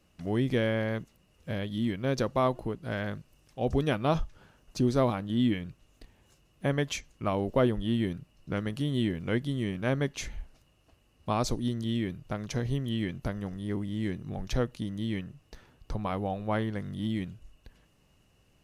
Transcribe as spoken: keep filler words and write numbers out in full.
會嘅誒、呃、議員呢，就包括誒、呃、我本人啦，趙秀嫻議員、M H 劉桂容議員、梁明堅議員、呂建元 M H、馬淑燕議員、鄧卓謙議員、鄧榮耀議員、黃卓健議員同埋黃慧玲議員。